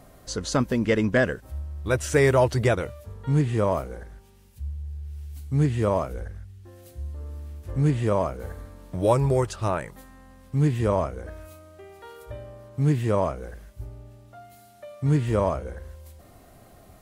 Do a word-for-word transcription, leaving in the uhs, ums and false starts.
of something getting better. Let's say it all together. Melhor. Melhor. Melhor. One more time. Melhor. Melhor. Melhor.